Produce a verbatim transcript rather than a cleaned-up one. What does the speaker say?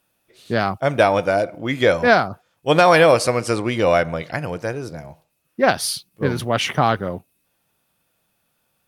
Yeah. I'm down with that. We go. Yeah. Well, now I know if someone says we go, I'm like, I know what that is now. Yes. Boom. It is West Chicago.